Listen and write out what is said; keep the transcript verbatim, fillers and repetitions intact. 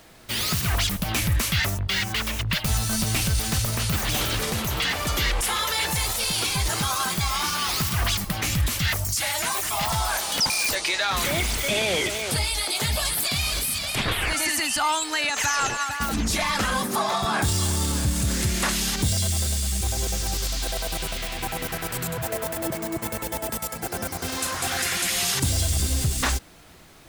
Check it out. This is. This is only about Channel four.